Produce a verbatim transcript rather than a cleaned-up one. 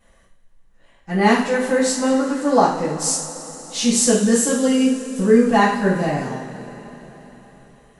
And after a first moment of reluctance, she submissively threw back her veil.